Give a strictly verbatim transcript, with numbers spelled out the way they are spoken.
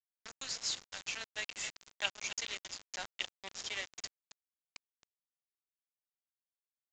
L'opposition à John McAfee a rejeté les résultats et revendiqué la victoire.